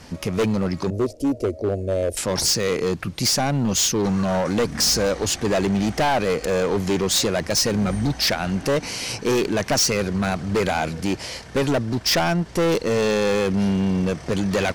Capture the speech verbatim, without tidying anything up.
che vengono riconvertite, come forse eh, tutti sanno, sono l'ex ospedale militare, eh, ovvero sia la caserma Bucciante e la caserma Berardi. Per la Bucciante, eh, per, della